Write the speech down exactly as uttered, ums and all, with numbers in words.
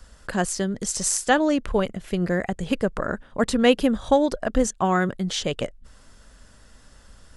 custom is to steadily point a finger at the hiccuper or to make him hold up his arm and shake it.